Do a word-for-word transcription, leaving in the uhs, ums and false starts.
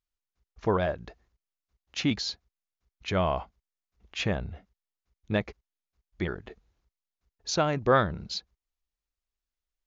forehead, cheeks, jaw, chin, neck, beard, sideburns,